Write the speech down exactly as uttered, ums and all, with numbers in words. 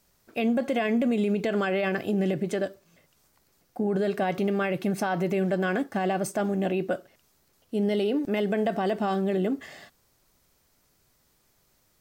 എൺപത്തിരണ്ട് മില്ലിമീറ്റർ മഴയാണ് ഇന്ന് ലഭിച്ചത്. കൂടുതൽ കാറ്റിനും മഴയ്ക്കും സാധ്യതയുണ്ടെന്നാണ് കാലാവസ്ഥാ മുന്നറിയിപ്പ്. ഇന്നലെയും മെൽബണിന്റെ പല ഭാഗങ്ങളിലും